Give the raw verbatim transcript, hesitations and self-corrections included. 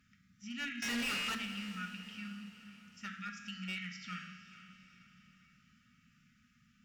Zena recently opened a new barbecue sambal stingray restaurant.